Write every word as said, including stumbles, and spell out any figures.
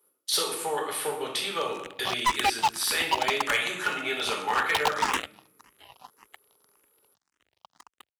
So for for Motivo, Lee, is it the same way? Are you coming in as a marketer?